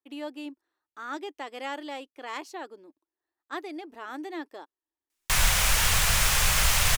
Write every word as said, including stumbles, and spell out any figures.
Video game ആകെ തകരാറിലായി crash ആകുന്നു. അത് എന്നെ ഭ്രാന്തനാക്കാ.